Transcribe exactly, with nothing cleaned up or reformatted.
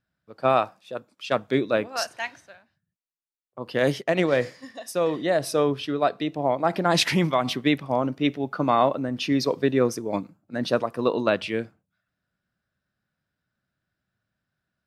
the car. She had she had bootlegs. What? Thanks, sir. Okay. Anyway, so yeah, so she would like beep a horn, like an ice cream van. She would beep a horn, and people would come out and then choose what videos they want. And then she had like a little ledger.